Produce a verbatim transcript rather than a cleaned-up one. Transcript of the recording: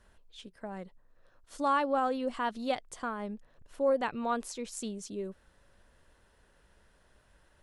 she cried. "Fly while you have yet time, before that monster sees you."